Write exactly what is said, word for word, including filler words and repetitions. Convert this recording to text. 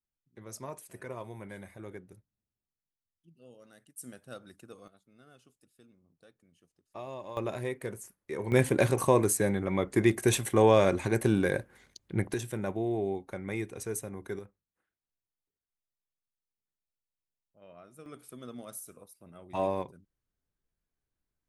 يبقى اسمها تفتكرها عموما يعني حلوة جدا. اكيد اه، انا اكيد سمعتها قبل كده اه، عشان انا شفت الفيلم، أنا متاكد اني شفت الفيلم اه اه، لا هي كانت أغنية في الآخر خالص يعني لما يبتدي يكتشف اللي هو الحاجات اللي نكتشف إن أبوه كان ميت أساسا وكده. اه. عايز اقول لك الفيلم ده مؤثر اصلا قوي اه، جدا.